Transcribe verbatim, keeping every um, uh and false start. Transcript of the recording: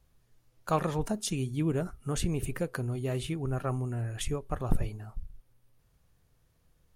Que el resultat sigui lliure no significa que no hi hagi una remuneració per la feina.